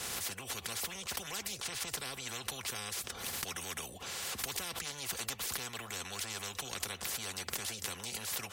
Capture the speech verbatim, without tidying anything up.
Zase důchod na sluníčku, mladí Češi tráví velkou část pod vodou. Potápění v egyptském Rudém moři je velkou atrakcí a někteří tamní instruktoři